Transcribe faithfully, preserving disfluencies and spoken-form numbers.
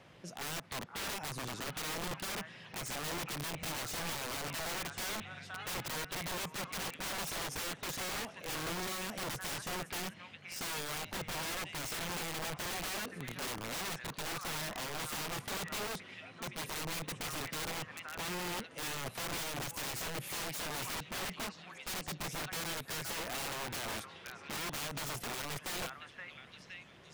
a aportar a su sociedad nuclear, a saber lo que es la integración a la larga versión, entre otros dos protocolos se han seleccionado en una instalación que se ha preparado que es el relevante legal, regular los protocolos a unos órganos colectivos y posteriormente presentar un informe de investigación falsa de este público para que presentar el alcance a los abogados. Luego, desde este